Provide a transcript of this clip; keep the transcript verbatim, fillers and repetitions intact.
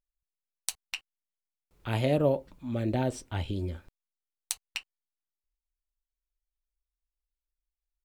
Ahero mandas ahinya